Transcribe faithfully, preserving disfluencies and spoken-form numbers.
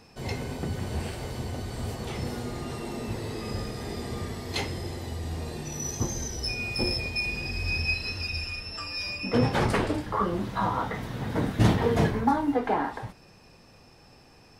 This is Queen's Park. Please mind the gap.